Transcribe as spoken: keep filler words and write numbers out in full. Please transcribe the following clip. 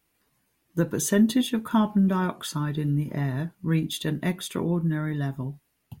The percentage of carbon dioxide in the air reached an extraordinary level.